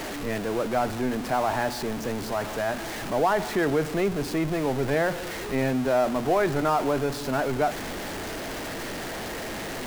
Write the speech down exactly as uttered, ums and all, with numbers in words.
and uh, what God's doing in Tallahassee and things like that. My wife's here with me this evening over there, and uh, my boys are not with us tonight. We've got